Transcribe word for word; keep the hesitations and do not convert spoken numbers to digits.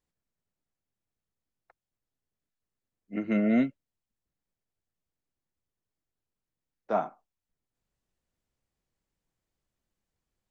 Uhum. Tá.